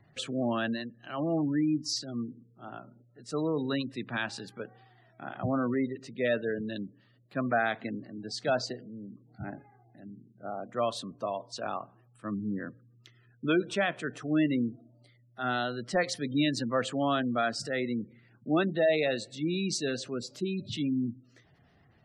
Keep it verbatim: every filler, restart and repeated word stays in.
verse one, and I want to read some, uh, it's a little lengthy passage, but I want to read it together and then come back and, and discuss it and, uh, and uh, draw some thoughts out from here. Luke chapter twenty, uh, the text begins in verse one by stating, "One day as Jesus was teaching